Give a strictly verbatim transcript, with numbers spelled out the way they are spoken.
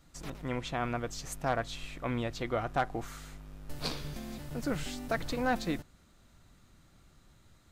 Nie musiałem nawet się starać omijać jego ataków. No cóż, tak czy inaczej,